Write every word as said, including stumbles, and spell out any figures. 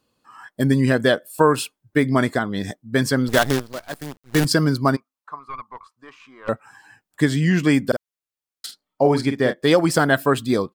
And then you have that first big money contract. Ben Simmons got his. I think Ben Simmons' money comes on the books this year because usually the always get that. They always sign that first deal.